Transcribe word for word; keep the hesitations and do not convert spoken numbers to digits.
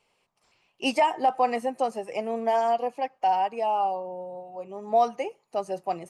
Y ya la pones entonces en una refractaria o en un molde, entonces pones